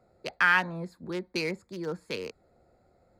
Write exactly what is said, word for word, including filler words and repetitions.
honest with their skill set.